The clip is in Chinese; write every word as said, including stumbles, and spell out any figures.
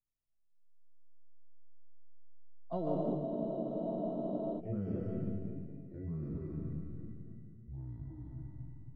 哦，我我